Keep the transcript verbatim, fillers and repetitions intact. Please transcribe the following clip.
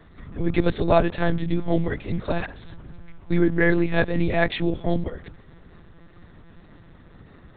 It would give us a lot of time to do homework in class. We would rarely have any actual homework.